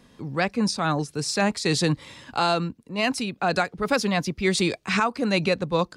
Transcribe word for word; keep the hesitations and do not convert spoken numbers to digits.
reconciles the sexes. And um, Nancy, uh, Doctor Professor Nancy Pearcey, how can they get the book?